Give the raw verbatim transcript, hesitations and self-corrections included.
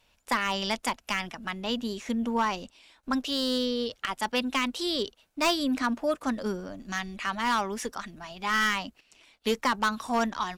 ใจและจัดการกับมันได้ดีขึ้นด้วยบางทีอาจจะเป็นการที่ได้ยินคำพูดคนอื่นมันทำให้เรารู้สึกอ่อนไหวได้หรือกับบางคนอ่อน